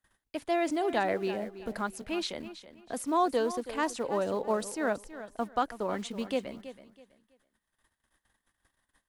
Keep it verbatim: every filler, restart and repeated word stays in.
If there is no diarrhea, but constipation, a small dose of castor oil or syrup of buckthorn should be given.